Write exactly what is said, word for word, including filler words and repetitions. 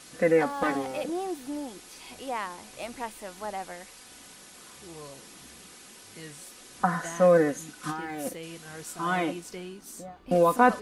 手でやっぱり。Uh, it means neat. Yeah, impressive, whatever. Cool. Is あ、そうです。はい。はい。もう分かっ